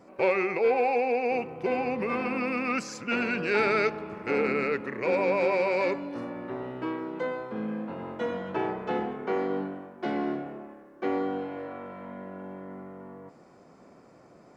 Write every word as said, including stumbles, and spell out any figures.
Полету мысли нет преград.